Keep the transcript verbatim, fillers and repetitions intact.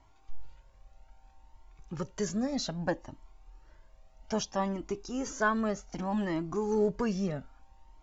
Вот ты знаешь об этом? То, что они такие самые стремные глупые.